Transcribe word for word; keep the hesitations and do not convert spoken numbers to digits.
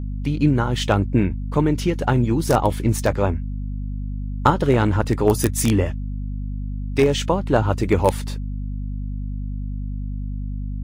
die ihm nahestanden, kommentiert ein User auf Instagram. Adrian hatte große Ziele. Der Sportler hatte gehofft,